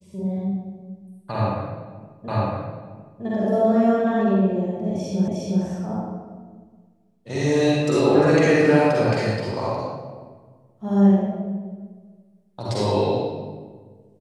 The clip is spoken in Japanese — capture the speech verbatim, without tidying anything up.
ですね。はい。はい。なんかどのような理由でやったりしま、しますか？えーっと、俺だけでクラップな件とか、はい。あと、